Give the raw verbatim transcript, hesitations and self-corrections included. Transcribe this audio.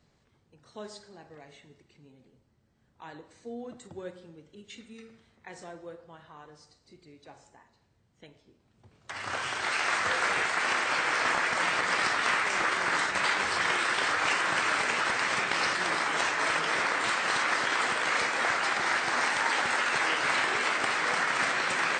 in close collaboration with the community. I look forward to working with each of you as I work my hardest to do just that. Thank you.